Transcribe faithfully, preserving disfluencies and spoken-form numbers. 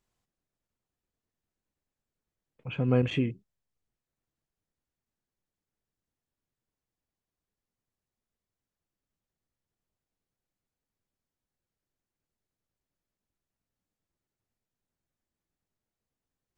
عشان ما يمشي.